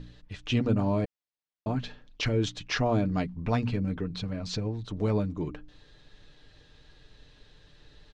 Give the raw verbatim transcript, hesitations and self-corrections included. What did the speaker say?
If Jim and I chose to try and make blank immigrants of ourselves, well and good.